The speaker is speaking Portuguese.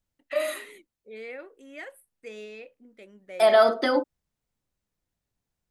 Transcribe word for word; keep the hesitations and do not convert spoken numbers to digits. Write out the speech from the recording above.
Eu ia ser, entendeu? Era o teu